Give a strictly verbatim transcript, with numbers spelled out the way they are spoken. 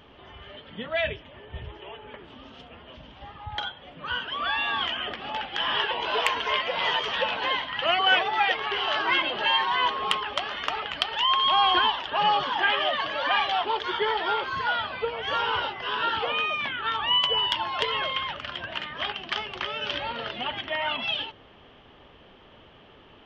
Get ready.